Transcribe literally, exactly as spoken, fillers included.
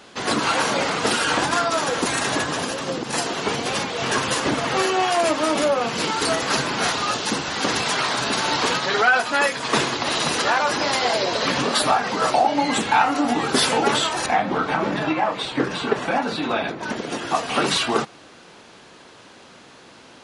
Looks like we're almost out of the woods, folks, and we're coming to the outskirts of Fantasyland, a place where